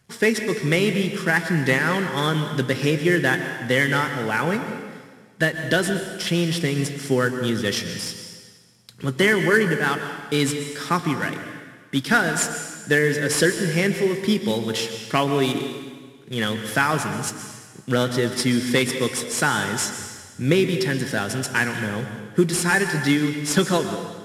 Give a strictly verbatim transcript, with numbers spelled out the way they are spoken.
Facebook may be cracking down on the behavior that they're not allowing. That doesn't change things for musicians. What they're worried about is copyright, because there's a certain handful of people, which probably, you know, thousands relative to Facebook's size, maybe tens of thousands, I don't know, who decided to do so-called